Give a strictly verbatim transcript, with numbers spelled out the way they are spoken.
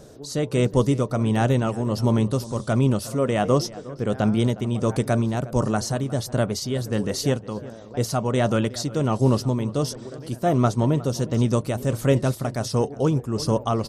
Sé que he podido caminar en algunos momentos por caminos floreados, pero también he tenido que caminar por las áridas travesías del desierto. He saboreado el éxito en algunos momentos, quizá en más momentos he tenido que hacer frente al fracaso o incluso a los